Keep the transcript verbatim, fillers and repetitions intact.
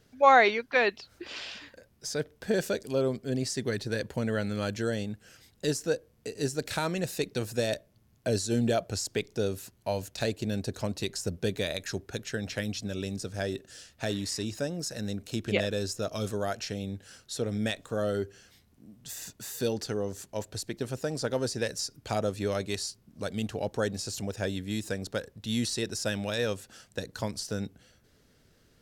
worry, you're good. So perfect little mini segue to that point around the margarine. Is the, is the calming effect of that a zoomed out perspective of taking into context the bigger actual picture and changing the lens of how you, how you see things, and then keeping yeah. that as the overarching sort of macro f- filter of, of perspective for things? Like obviously that's part of your, I guess, like mental operating system with how you view things, but do you see it the same way of that constant